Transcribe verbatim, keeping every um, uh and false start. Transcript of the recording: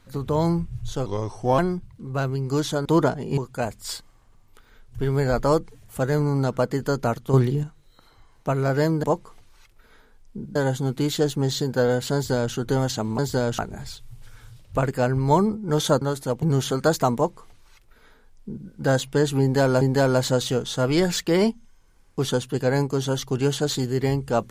Tothom, soc el Juan, benvinguts a Natura i Mercats. Primer de tot, farem una petita tertúlia. Parlarem de poc de les notícies més interessants de les últimes setmanes de les setmanes, perquè el món no s'ha nostre, i nosaltres tampoc. Després vindrà la, vindrà la sessió. Sabies què? Us explicarem coses curioses i direm que